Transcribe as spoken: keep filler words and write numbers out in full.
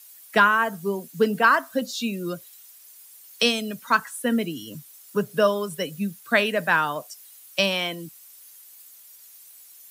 God will, when God puts you in proximity with those that you've prayed about and